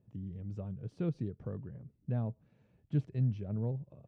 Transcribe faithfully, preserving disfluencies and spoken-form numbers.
the Amazon Associate Program. Now, just in general, uh,